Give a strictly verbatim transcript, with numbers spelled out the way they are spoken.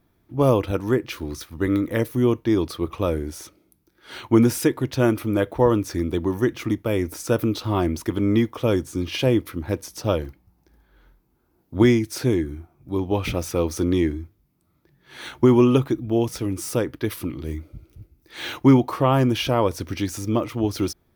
The world had rituals for bringing every ordeal to a close. When the sick returned from their quarantine, they were ritually bathed seven times, given new clothes and shaved from head to toe. We, too, will wash ourselves anew. We will look at water and soap differently. We will cry in the shower to produce as much water as